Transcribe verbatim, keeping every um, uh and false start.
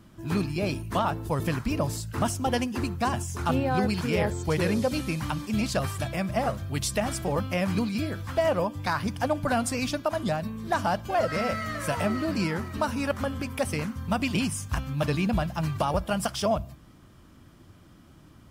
Lulier, but for Filipinos, mas madaling ibigkas ang Lulier. Pwede rin gamitin ang initials na M L, which stands for M. Lulier. Pero kahit anong pronunciation pa man yan, lahat pwede. Sa M. Lulier, mahirap man bigkasin, mabilis, at madali naman ang bawat transaksyon.